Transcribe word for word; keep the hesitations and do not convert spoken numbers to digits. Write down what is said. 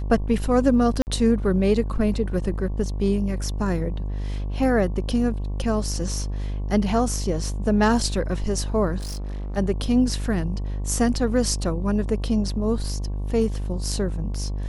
But before the multitude were made acquainted with Agrippa's being expired, Herod the king of Chelcis, and Helcias the master of his horse, and the king's friend, sent Aristo, one of the king's most faithful servants,